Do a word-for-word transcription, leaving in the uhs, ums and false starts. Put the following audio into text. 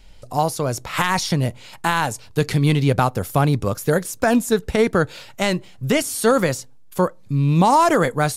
also as passionate as the community about their funny books. They're expensive paper. And this service for moderate restaurants